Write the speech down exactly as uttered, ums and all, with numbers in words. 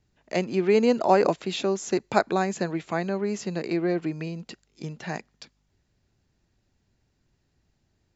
and Iranian oil officials said pipelines and refineries in the area remained intact